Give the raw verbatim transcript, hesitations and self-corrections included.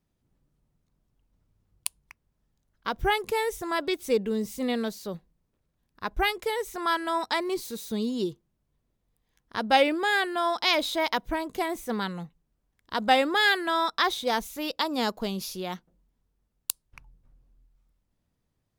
Aprankɛnsema bi te dunsini no so. Aprankɛnsema no ani soso yie. Abarimaa no rehwɛ aprankɛnsema no. Abarimaa no ahwe ase anya akwanhyia.